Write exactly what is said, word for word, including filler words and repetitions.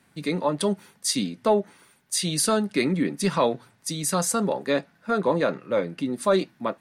警案中持刀刺傷警員之後自殺身亡嘅香港人梁建輝，勿